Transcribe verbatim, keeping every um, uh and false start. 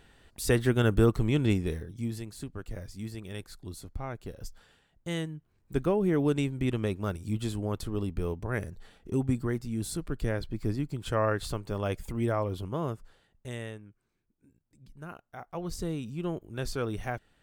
said you're going to build community there using Supercast, using an exclusive podcast. And the goal here wouldn't even be to make money. You just want to really build brand. It would be great to use Supercast because you can charge something like three dollars a month, and not, I would say you don't necessarily have